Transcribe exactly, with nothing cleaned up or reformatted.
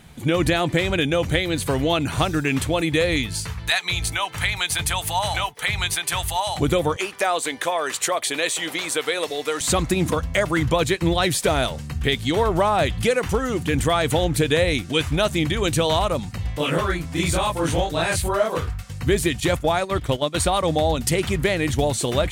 No down payment and no payments for one hundred twenty days. That means no payments until fall. No payments until fall. With over eight thousand cars, trucks, and S U Vs available, there's something for every budget and lifestyle. Pick your ride, get approved, and drive home today with nothing due until autumn. But hurry, these offers won't last forever. Visit Jeff Weiler Columbus Auto Mall and take advantage while select